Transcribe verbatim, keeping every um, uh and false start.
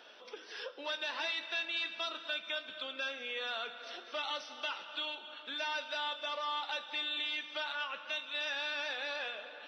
ونهيتني فارتكبت نهيك فأصبحت لا ذا براءة لي فأعتذر.